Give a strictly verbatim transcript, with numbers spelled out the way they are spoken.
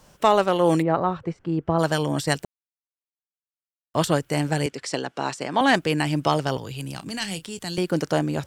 palveluun ja Lahti-ski-palveluun sieltä osoitteen välityksellä pääsee molempiin näihin palveluihin. Ja minä hei kiitän liikuntatoimenjohtaja